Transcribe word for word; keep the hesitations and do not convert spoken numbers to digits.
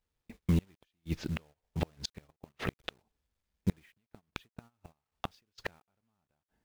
měli přijít do vojenského konfliktu. Když někam přitáhla asyrská armáda,